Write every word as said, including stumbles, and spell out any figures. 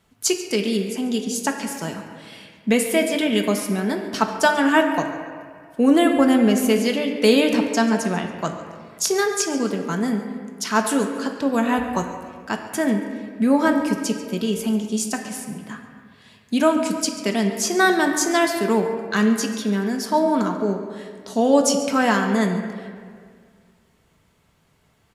칙들이 생기기 시작했어요. 메시지를 읽었으면 답장을 할 것, 오늘 보낸 메시지를 내일 답장하지 말 것, 친한 친구들과는 자주 카톡을 할 것 같은 묘한 규칙들이 생기기 시작했습니다. 이런 규칙들은 친하면 친할수록 안 지키면 서운하고 더 지켜야 하는